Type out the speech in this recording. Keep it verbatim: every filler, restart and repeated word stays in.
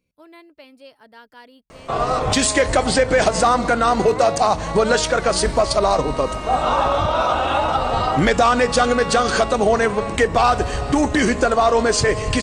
उन्हनि पंहिंजे अदाकारी जिसके कब्जे पे हज़ाम का नाम होता था वो लश्कर का सिपा सलार होता था। मैदान जंग में जंग खत्म होने के बाद टूटी हुई तलवारों में से